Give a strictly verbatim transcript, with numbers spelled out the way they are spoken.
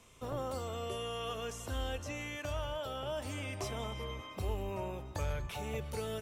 साजी रही छ मो पाखे।